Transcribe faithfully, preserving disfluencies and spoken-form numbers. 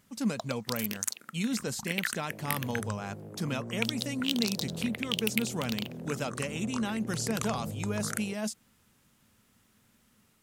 Ultimate no-brainer. Use the Stamps dot com mobile app to mail everything you need to keep your business running with up to eighty-nine percent off U S P S